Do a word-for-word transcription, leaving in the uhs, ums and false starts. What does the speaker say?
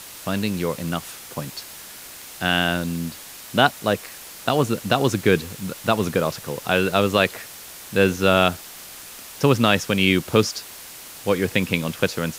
finding your enough point. And that like that was a, that was a good that was a good article. I I was like, there's uh, it's always nice when you post what you're thinking on Twitter and